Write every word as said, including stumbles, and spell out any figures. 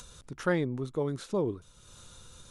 The train was going slowly.